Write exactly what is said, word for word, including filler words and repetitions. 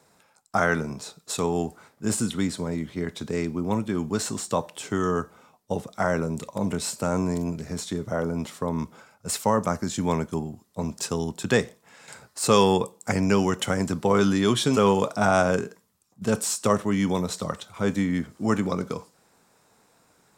Ireland. So this is the reason why you're here today. We want to do a whistle-stop tour of Ireland, understanding the history of Ireland from as far back as you want to go until today. So I know we're trying to boil the ocean. So uh, let's start where you want to start. How do you, where do you want to go?